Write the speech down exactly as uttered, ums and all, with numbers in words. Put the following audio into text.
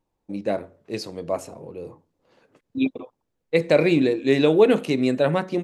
vomitar. Eso me pasa, boludo. Y es terrible. Le- Lo bueno es que mientras más tiempo